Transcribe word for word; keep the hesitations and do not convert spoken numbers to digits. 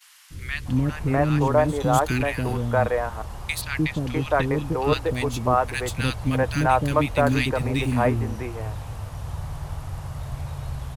ਮੈਂ ਥੋੜਾ ਨਿਰਾਸ਼ ਮਹਿਸੂਸ ਕਰ ਰਿਹਾ ਹਾਂ ਕਿ ਸਾਡੇ ਸਟੋਰ ਦੇ ਉਤਪਾਦ ਵਿੱਚ ਰਚਨਾਤਮਕਤਾ ਦੀ ਕਮੀ ਦਿਖਾਈ ਦਿੰਦੀ ਹੈ।